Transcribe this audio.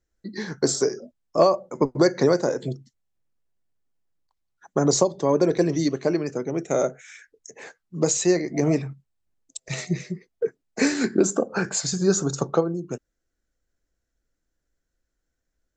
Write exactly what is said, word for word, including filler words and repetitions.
بس اه خد بالك كلماتها. ما انا صبت، ما هو ده اللي بتكلم فيه، بتكلم ان ترجمتها. بس هي جميله. يا اسطى، بس دي لسه بتفكرني